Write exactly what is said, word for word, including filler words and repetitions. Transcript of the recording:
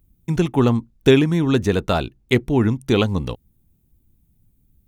നീന്തൽക്കുളം തെളിമയുള്ള ജലത്താൽ എപ്പോഴും തിളങ്ങുന്നു